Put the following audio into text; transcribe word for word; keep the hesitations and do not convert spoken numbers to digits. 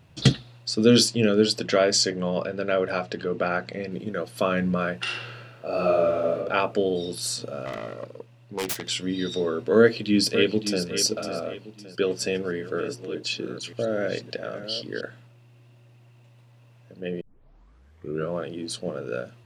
So there's, you know, there's the dry signal, and then I would have to go back and, you know, find my uh, Apple's uh, Matrix reverb, or I could use or Ableton's, could use Ableton's, uh, Ableton's built-in reverb, reverb, which is right down here. And maybe we don't want to use one of the